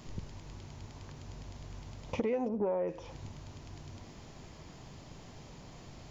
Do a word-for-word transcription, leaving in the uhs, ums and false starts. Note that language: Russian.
Хрен знает.